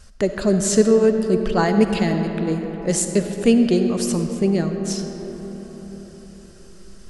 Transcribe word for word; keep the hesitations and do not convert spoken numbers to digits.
They considerate reply mechanically, as if thinking of something else.